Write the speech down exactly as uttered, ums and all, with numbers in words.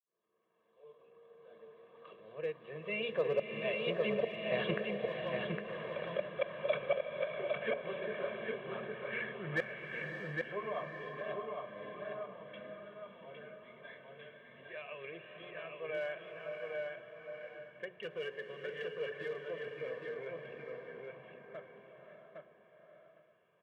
これ全然いい角度だね。いい角度だね。いや嬉しいなこれ。撤去されてこんだけ人が喜んでる。